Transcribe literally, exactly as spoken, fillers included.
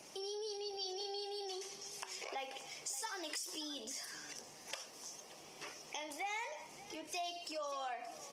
like sonic speed. And then you take your